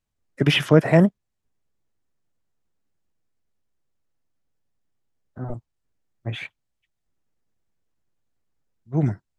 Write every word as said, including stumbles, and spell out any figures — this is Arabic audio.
تحبش الفواتح يعني؟ اه. ماشي. روما.